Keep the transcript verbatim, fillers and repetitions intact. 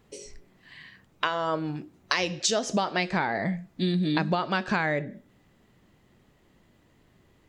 Um, I just bought my car. Mm-hmm. I bought my car